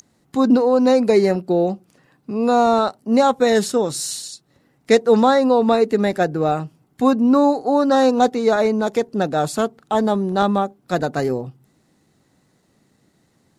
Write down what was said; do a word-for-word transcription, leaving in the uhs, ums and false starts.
Puno na yung gayam ko, nga ni Apesos, ket umay nga umay iti may kadwa, puno unay nga tiyain na ket nagasat, anam namak kadatayo.